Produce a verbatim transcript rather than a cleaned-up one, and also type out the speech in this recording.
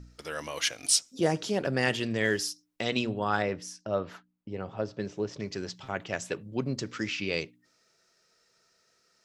their emotions. Yeah, I can't imagine there's any wives of, you know, husbands listening to this podcast that wouldn't appreciate